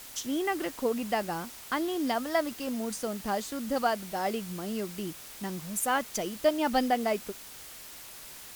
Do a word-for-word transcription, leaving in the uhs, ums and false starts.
ಶ್ರೀನಗರಕ್ ಹೋಗಿದ್ದಾಗ ಅಲ್ಲಿ ಲವಲವಿಕೆ ಮೂಡ್ಸೋಂಥ ಶುದ್ಧವಾದ್ ಗಾಳಿಗ್ ಮೈಯೊಡ್ಡಿ ನಂಗ್ ಹೊಸ ಚೈತನ್ಯ ಬಂದಂಗಾಯ್ತು.